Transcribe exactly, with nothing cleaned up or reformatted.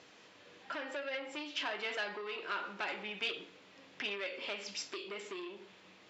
Conservancy charges are going up but rebate period has stayed the same.